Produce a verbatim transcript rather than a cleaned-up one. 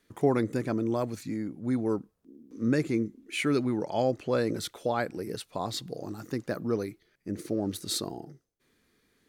recording Think I'm in Love with You, we were making sure that we were all playing as quietly as possible. And I think that really informs the song.